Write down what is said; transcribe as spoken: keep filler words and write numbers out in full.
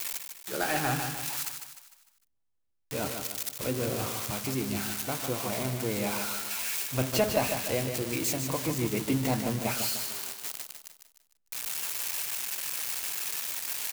Trở lại hả? Được. Bây giờ hỏi cái gì nhỉ? Bác vừa hỏi em về uh, vật chất à? Để em thử nghĩ xem có cái gì về tinh thần không nhỉ?